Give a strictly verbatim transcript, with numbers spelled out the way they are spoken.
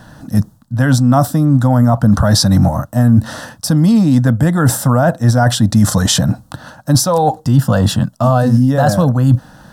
It There's nothing going up in price anymore. And to me, the bigger threat is actually deflation. And so... Deflation. Uh, yeah. That's what we